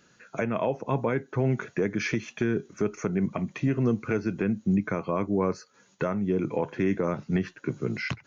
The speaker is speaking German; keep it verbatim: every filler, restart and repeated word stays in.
Eine Aufarbeitung der Geschichte wird von dem amtierenden Präsidenten Nicaraguas, Daniel Ortega, nicht gewünscht.